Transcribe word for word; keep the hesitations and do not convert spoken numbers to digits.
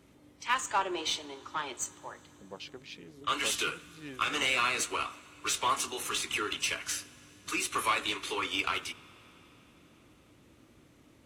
Task automation and client support. Başka bir şey mi? Understood. I'm an A I as well, responsible for security checks. Please provide the employee I D.